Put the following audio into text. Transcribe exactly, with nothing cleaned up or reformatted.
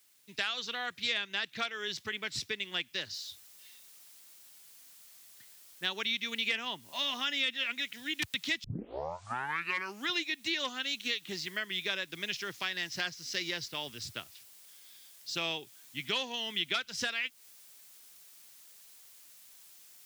one thousand R P M, that cutter is pretty much spinning like this. Now, what do you do when you get home? Oh, honey, I did, I'm going to redo the kitchen. I got a really good deal, honey, because you remember, you got to, the Minister of Finance has to say yes to all this stuff. So you go home, you got the set.